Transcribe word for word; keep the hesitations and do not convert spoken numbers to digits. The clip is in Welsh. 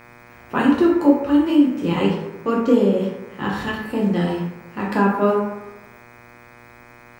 Faint o gwpaneidiau o de a chacennau a gafodd